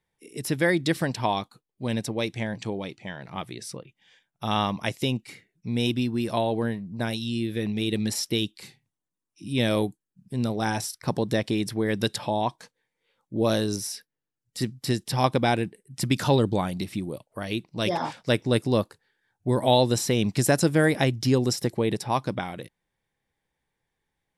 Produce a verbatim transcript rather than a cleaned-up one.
It's a very different talk when it's a white parent to a white parent, obviously. Um, I think maybe we all were naive and made a mistake, you know, in the last couple decades where the talk was to to talk about it, to be colorblind, if you will, right? Like, yeah. like, like, look, we're all the same, because that's a very idealistic way to talk about it.